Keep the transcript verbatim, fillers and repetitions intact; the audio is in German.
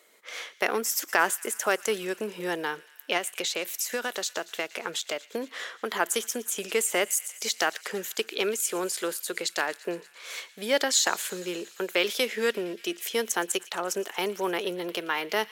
Bei uns zu Gast ist heute Jürgen Hürner. Er ist Geschäftsführer der Stadtwerke Amstetten und hat sich zum Ziel gesetzt, die Stadt künftig emissionslos zu gestalten. Wie er das schaffen will und welche Hürden die vierundzwanzigtausend EinwohnerInnen-Gemeinde